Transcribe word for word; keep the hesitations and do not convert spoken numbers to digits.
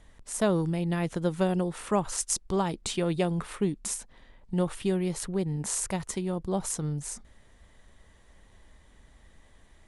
So may neither the vernal frosts blight your young fruits, nor furious winds scatter your blossoms.